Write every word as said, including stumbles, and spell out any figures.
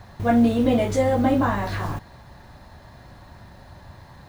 วันนี้เมเนเจอร์ไม่มาค่ะ